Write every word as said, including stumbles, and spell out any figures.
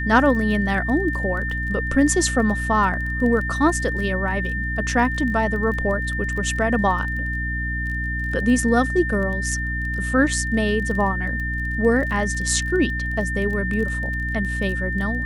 not only in their own court, but princes from afar who were constantly arriving, attracted by the reports which were spread abroad. But these lovely girls, the first maids of honor, were as discreet as they were beautiful, and favored no one.